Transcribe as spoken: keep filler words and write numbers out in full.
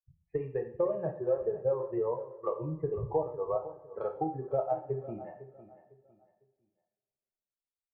Se inventó en la ciudad de Bell-Ville, provincia de Córdoba, República Argentina.